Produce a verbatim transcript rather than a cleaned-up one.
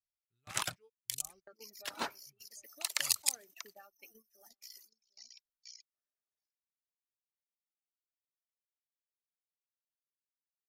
Inversion is the clockwork orange without the intellect.